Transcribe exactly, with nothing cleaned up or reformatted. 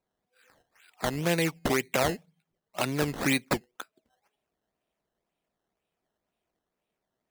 அண்ணனைக் கேட்டால் அண்ணன் பிழித்துக்